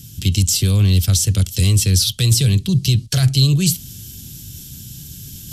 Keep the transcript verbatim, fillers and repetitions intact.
ripetizioni, le false partenze, le sospensioni, tutti tratti linguistici